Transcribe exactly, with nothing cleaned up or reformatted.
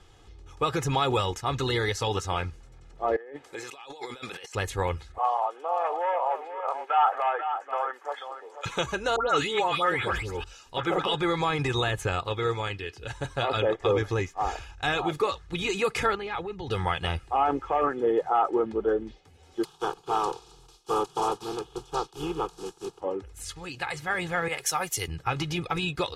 Welcome to my world. I'm delirious all the time. Are you? This is, I won't remember this later on. Oh, no, what? I'm, I'm that, like, not impressionable. no, no, you are very impressionable. I'll be, I'll be reminded later. I'll be reminded. Okay, I'll, cool. I'll be pleased. Right. Uh, right. We've got, you, you're currently at Wimbledon right now. I'm currently at Wimbledon. Just stepped out for five minutes to chat to you lovely people. Sweet, that is very, very exciting. Uh, did you, have you got